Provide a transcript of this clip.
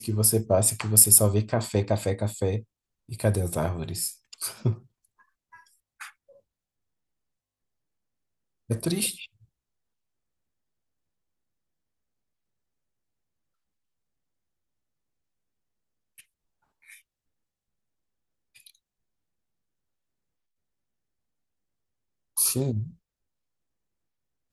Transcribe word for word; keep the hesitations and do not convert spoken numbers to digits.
que você passa que você só vê café, café, café. E cadê as árvores? É triste. Sim.